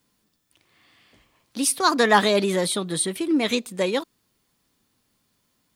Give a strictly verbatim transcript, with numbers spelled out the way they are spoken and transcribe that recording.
L'histoire de la réalisation de ce film mérite d'ailleurs